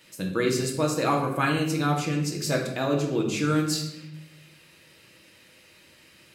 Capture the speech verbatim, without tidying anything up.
Then Braces Plus, they offer financing options, accept eligible insurance,